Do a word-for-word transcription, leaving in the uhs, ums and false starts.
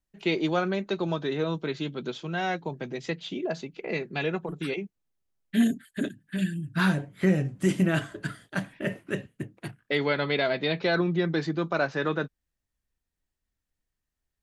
Que igualmente, como te dije en un principio, esto es una competencia chila, así que me alegro por ti ahí. Argentina. Y bueno, mira, me tienes que dar un tiempecito para hacer otra